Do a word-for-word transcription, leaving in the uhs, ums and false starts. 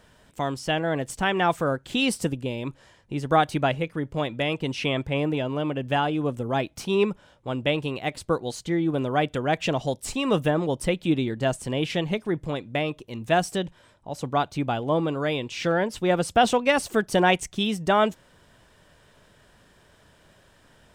Farm Center, and it's time now for our keys to the game. These are brought to you by Hickory Point Bank in Champaign, the unlimited value of the right team. One banking expert will steer you in the right direction. A whole team of them will take you to your destination. Hickory Point Bank Invested. Also brought to you by Lohman Ray Insurance. We have a special guest for tonight's keys, Don